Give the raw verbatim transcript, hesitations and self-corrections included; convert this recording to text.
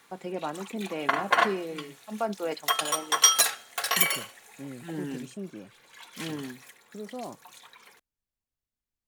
가 되게 많을 텐데 왜 하필 한반도에 정착을 했는지. 그렇죠. 예. 그게 되게 음. 신기해. 음. 음. 그래서